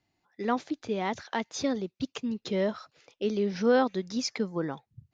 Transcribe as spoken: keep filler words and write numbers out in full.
L'amphithéâtre attire les pique-niqueurs et les joueurs de disques volants.